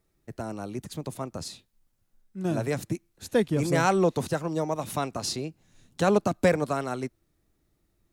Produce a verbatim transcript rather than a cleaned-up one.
τα analytics με το fantasy. Ναι. Δηλαδή αυτή Στέκει είναι αυτό. Άλλο το φτιάχνω μια ομάδα fantasy και άλλο τα παίρνω τα analytics.